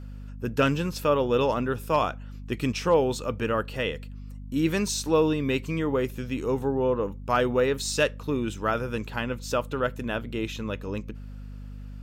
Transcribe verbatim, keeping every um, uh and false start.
The dungeons felt a little underthought, the controls a bit archaic. Even slowly making your way through the overworld of, by way of set clues rather than kind of self-directed navigation like A Link Between